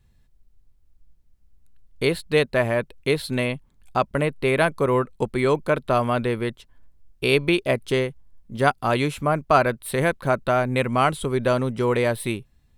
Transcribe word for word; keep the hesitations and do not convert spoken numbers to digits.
ਇਸ ਦੇ ਤਹਿਤ ਇਸ ਨੇ ਆਪਣੇ ਤੇਰਾਂ ਕਰੋੜ ਉਪਯੋਗਕਰਤਾਵਾਂ ਦੇ ਵਿੱਚ ਏ ਬੀ ਐੱਚ ਏ ਜਾਂ ਆਯੁਸ਼ਮਾਨ ਭਾਰਤ ਸਿਹਤ ਖਾਤਾ ਨਿਰਮਾਣ ਸੁਵਿਧਾ ਨੂੰ ਜੋੜਿਆ ਸੀ।